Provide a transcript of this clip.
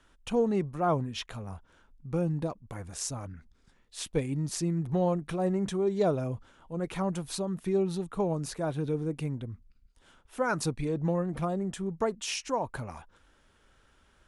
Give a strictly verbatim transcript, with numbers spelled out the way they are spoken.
tawny brownish colour, burned up by the sun. Spain seemed more inclining to a yellow, on account of some fields of corn scattered over the kingdom. France appeared more inclining to a bright straw colour.